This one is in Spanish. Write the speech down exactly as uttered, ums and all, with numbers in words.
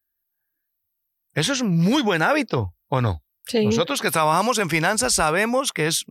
Eso es un muy buen hábito, ¿o no? Sí. Nosotros que trabajamos en finanzas sabemos que es